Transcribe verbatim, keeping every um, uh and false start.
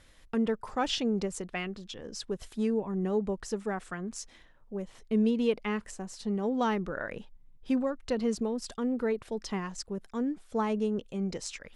Under crushing disadvantages, with few or no books of reference, with immediate access to no library, he worked at his most ungrateful task with unflagging industry.